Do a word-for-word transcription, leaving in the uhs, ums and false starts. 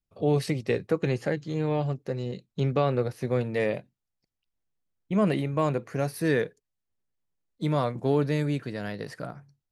多すぎて、特に最近は本当にインバウンドがすごいんで、今のインバウンドプラス、今はゴールデンウィークじゃないですか。